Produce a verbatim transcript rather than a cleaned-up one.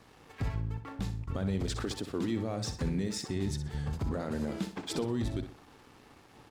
My name is Christopher Rivas, and this is Brown Enough. Stories with